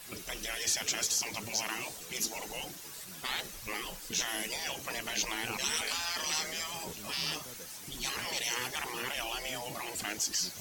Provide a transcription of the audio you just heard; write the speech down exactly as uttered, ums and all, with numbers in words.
Tak děsát šest jsem to pozeral, Pittsburghu. No, že je úplně běžné. Jaromír Jágr, Mario Lemieux, Ron Francis.